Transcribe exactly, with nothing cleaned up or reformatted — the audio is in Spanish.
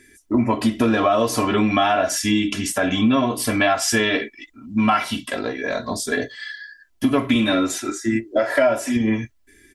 un poquito elevado sobre un mar así cristalino, se me hace mágica la idea, no sé. ¿Tú qué opinas? Así, ajá, sí.